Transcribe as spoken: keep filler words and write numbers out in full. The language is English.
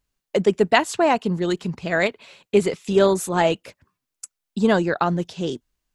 like the best way I can really compare it is it feels like, you know, you're on the Cape